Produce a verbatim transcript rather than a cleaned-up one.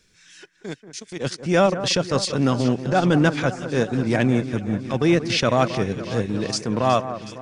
شوفي، اختيار شخص أنه دائما نبحث يعني قضية الشراكة، الاستمرار